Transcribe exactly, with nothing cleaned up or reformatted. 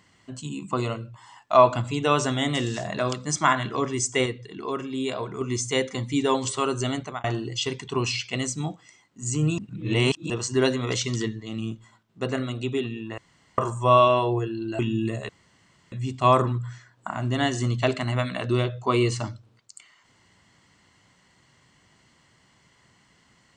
انتي فيرال. اه كان في دواء زمان ال- لو تسمع عن الاورلي ستات الاورلي او الاورلي ستات، كان في دواء مستورد زمان تبع ال- شركه روش، كان اسمه زيني لاي ده، بس دلوقتي ما بقاش ينزل يعني. بدل ما نجيب الارفا والفيتارم، عندنا الزينيكال كان هيبقى من الادويه كويسه.